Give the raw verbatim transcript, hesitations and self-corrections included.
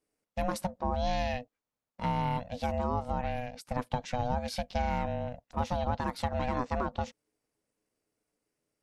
Είμαστε πολύ ε, γενναιόδοροι στην αυτοαξιολόγηση και ε, όσο λιγότερα ξέρουμε για ένα θέμα τόσο